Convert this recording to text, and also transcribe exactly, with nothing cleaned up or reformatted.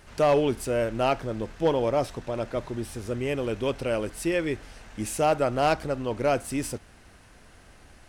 Ta ulica je naknadno ponovo raskopana kako bi se zamijenile dotrajale cijevi i sada naknadno grad Sisak